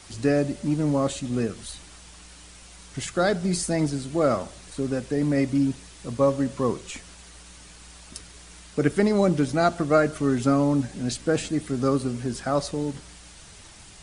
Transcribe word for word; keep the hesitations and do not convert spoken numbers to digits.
is dead even while she lives. Prescribe these things as well, so that they may be above reproach. But if anyone does not provide for his own, and especially for those of his household,